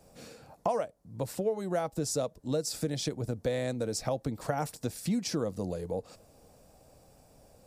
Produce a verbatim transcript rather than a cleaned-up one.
All right, before we wrap this up, let's finish it with a band that is helping craft the future of the label.